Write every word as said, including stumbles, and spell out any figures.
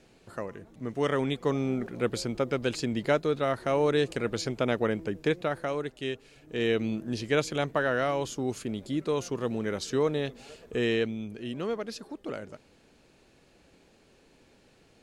Me puedo reunir con representantes del sindicato de trabajadores que representan a cuarenta y tres trabajadores que eh, ni siquiera se le han pagado sus finiquitos, sus remuneraciones, eh, y no me parece justo, la verdad.